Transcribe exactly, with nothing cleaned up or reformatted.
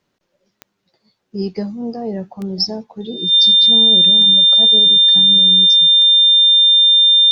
Iyi gahunda irakomeza kuri iki Cyumweru mu karere ka Nyanza